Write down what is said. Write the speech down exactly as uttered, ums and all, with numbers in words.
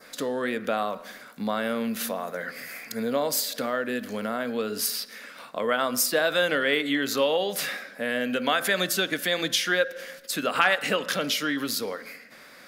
Story about my own father. And it all started when I was around seven or eight years old, and my family took a family trip to the Hyatt Hill Country Resort.